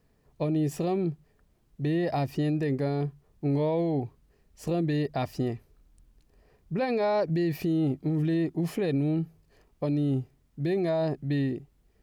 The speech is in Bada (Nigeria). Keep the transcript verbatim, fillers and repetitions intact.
Ɔni sram be afien deŋga ŋgɔu sram be afien. Blenga be fin mvle uflɛ nu ɔni benga be